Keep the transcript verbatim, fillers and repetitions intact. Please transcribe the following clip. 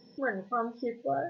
เหมือนความคิดว่า